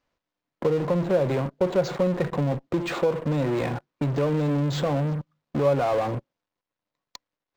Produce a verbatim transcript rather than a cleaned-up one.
Por el contrario, otras fuentes como Pitchfork Media y Down in Unsound lo alaban.